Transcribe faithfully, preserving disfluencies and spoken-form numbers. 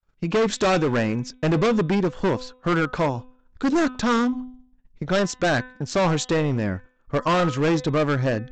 He gave Star the reins, and above the beat of hoofs heard her call, "Good luck, Tom!" He glanced back and saw her standing there, her arms raised above her head.